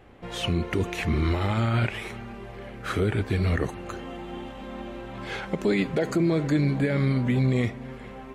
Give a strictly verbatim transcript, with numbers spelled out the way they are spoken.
sunt ochi mari, fără de noroc. Apoi, dacă mă gândeam bine,